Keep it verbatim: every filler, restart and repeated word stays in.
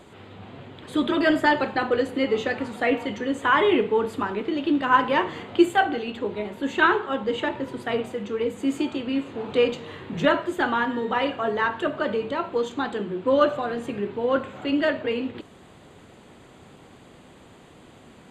सूत्रों के अनुसार पटना पुलिस ने दिशा के सुसाइड से जुड़े सारे रिपोर्ट्स मांगे थे, लेकिन कहा गया कि सब डिलीट हो गए हैं। सुशांत और दिशा के सुसाइड से जुड़े सीसीटीवी फुटेज, जब्त सामान, मोबाइल और लैपटॉप का data, postmortem report, forensic report, fingerprint